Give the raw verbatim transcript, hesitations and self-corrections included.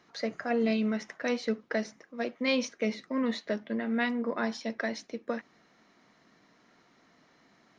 see kalleimast kaisukast, vaid neist, kes unustatuna mänguasjakasti põh-